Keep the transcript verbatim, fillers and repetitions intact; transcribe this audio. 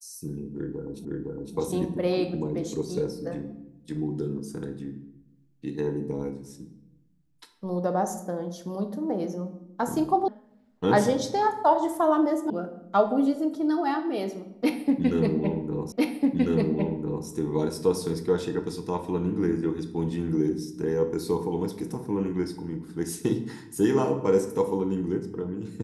Sim, verdade, verdade. de Facilita um pouco emprego, de mais o processo pesquisa. de, de mudança, né? De, de realidade, assim. Muda bastante, muito mesmo. Assim como a Antes, gente tem a sorte de falar a mesma língua. Alguns dizem que não é a mesma. não, nossa. Não, nossa. Teve várias situações que eu achei que a pessoa tava falando inglês e eu respondi em inglês. Daí a pessoa falou, mas por que você tá falando inglês comigo? Eu falei, sei, sei lá, parece que tá falando inglês pra mim.